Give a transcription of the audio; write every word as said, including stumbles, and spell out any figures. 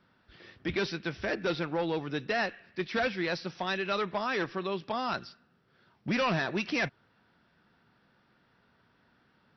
Because if the Fed doesn't roll over the debt, the Treasury has to find another buyer for those bonds. We don't have, we can't